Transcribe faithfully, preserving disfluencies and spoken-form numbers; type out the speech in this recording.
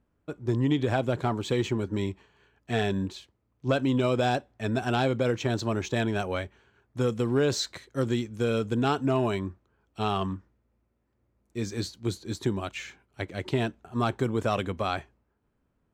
then you need to have that conversation with me and let me know that, and and I have a better chance of understanding that way. The the risk or the the the not knowing um is is was is too much. I I can't. I'm not good without a goodbye.